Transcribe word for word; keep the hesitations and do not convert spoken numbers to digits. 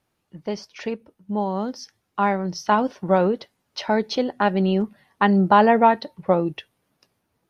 The strip malls are on South Road, Churchill Avenue and Ballarat Road.